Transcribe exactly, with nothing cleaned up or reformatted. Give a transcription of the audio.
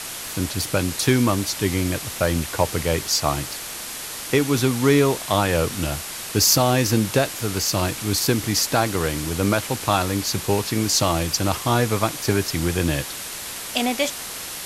than to spend two months digging at the famed Coppergate site. It was a real eye-opener. The size and depth of the site was simply staggering, with a metal piling supporting the sides and a hive of activity within it. In addition